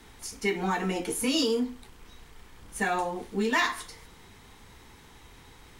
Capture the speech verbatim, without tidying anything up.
didn't want to make a scene, so we left.